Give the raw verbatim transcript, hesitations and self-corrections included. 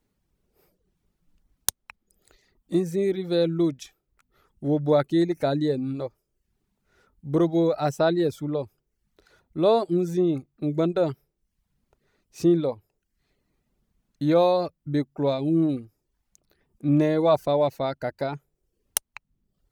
Nzi river lodge vobuak kéli kaliɛ ŋndɔ borobo asaliɛ su lɔ. Lɔ nzi ngbanda si lɔ yɔ bekloa nnɛ wafa wafa kaka.